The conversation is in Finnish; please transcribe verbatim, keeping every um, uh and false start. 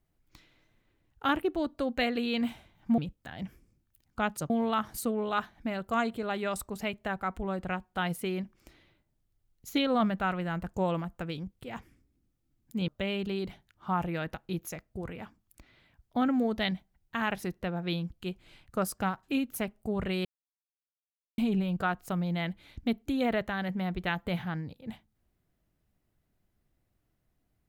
Arki puuttuu peliin mumittain. Katso mulla, sulla, meillä kaikilla joskus heittää kapuloita rattaisiin. Silloin me tarvitaan tätä kolmatta vinkkiä. Niin peiliin, harjoita itsekuria. On muuten ärsyttävä vinkki, koska itsekuri, peiliin katsominen, me tiedetään, että meidän pitää tehdä niin.